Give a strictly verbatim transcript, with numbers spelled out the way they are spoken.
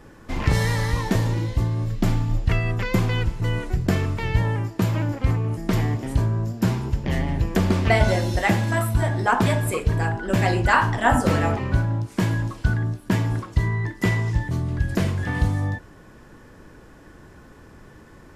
Bed and Breakfast La Piazzetta, località Rasora.